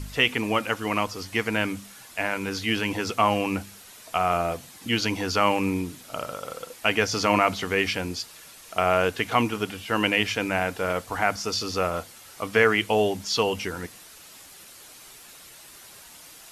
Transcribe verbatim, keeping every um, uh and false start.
taken what everyone else has given him and is using his own, uh, using his own, uh, I guess, his own observations uh, to come to the determination that uh, perhaps this is a, a very old soldier.